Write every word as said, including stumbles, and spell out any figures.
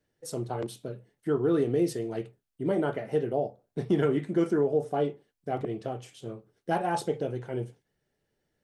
sometimes, but if you're really amazing, like you might not get hit at all. You know, you can go through a whole fight without getting touched. So that aspect of it kind of